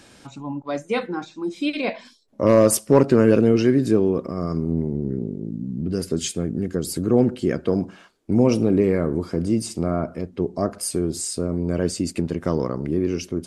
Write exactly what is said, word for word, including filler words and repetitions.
в «Живом гвозде», в нашем эфире. Спор ты, наверное, уже видел, достаточно, мне кажется, громкий, о том, можно ли выходить на эту акцию с российским триколором. Я вижу, что у